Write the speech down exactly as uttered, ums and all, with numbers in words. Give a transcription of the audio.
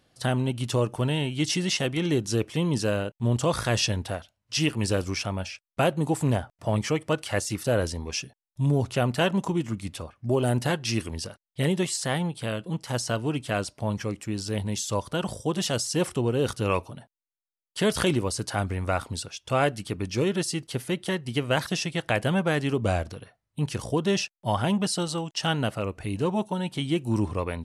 تمرین گیتار کنه یه چیزی شبیه لید زپلین میزد، منتها خشن‌تر، جیغ میزد روش همش. بعد میگفت نه، پانک راک باید کثیف‌تر از این باشه. محکم‌تر میکوبید رو گیتار، بلندتر جیغ میزد. یعنی داشت سعی میکرد اون تصوری که از پانک راک توی ذهنش ساخته رو خودش از صفر دوباره اختراع کنه. کرت خیلی واسه تمرین وقت میذاشت تا حدی که به جایی رسید که فکر کرد دیگه وقتشه که قدم بعدی رو برداره. اینکه خودش آهنگ بسازه و چند نفر رو پیدا بکنه که یه گروه را بندازه.